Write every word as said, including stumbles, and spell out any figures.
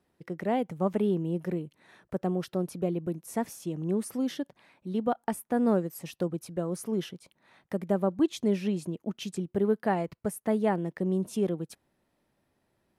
играет во время игры, потому что он тебя либо совсем не услышит, либо остановится, чтобы тебя услышать. Когда в обычной жизни учитель привыкает постоянно комментировать